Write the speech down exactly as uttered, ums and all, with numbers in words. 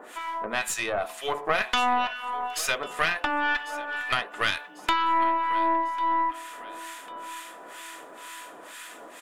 And that's the uh, fourth fret, seventh fret, ninth fret.